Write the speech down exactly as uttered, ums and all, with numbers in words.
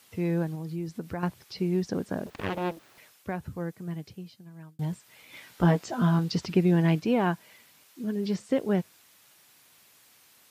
through, and we'll use the breath too. So it's a breath work meditation around this. But um, just to give you an idea, you want to just sit with